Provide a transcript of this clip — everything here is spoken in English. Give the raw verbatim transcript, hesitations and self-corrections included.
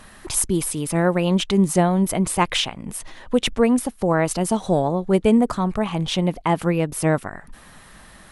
Species are arranged in zones and sections, which brings the forest as a whole within the comprehension of every observer.